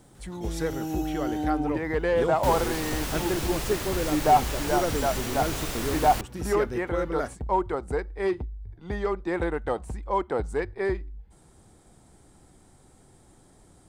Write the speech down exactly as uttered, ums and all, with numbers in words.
José Refugio Alejandro León, ante el Consejo de la Judicatura del Tribunal Superior de Justicia de Puebla. Leon